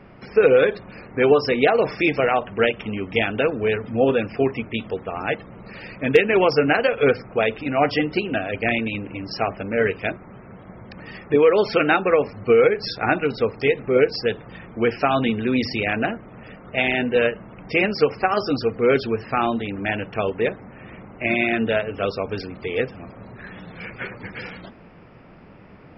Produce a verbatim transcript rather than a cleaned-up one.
Third, there was a yellow fever outbreak in Uganda where more than forty people died. And then there was another earthquake in Argentina, again in, in South America. There were also a number of birds, hundreds of dead birds that were found in Louisiana. And uh, tens of thousands of birds were found in Manitoba. And uh, those obviously dead.